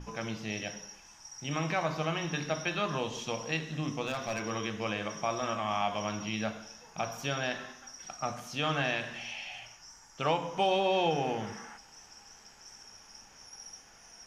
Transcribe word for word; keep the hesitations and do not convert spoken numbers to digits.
Porca miseria. Gli mancava solamente il tappeto rosso e lui poteva fare quello che voleva. Palla no, Babangida. Azione, azione troppo